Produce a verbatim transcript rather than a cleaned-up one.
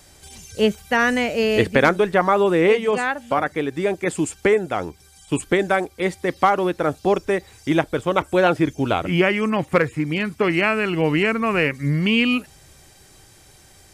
están eh, esperando el llamado de ellos para que les digan que suspendan, suspendan este paro de transporte y las personas puedan circular. Y hay un ofrecimiento ya del gobierno de mil